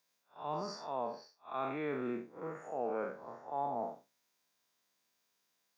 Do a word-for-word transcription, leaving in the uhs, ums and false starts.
On off, I really put forward a formal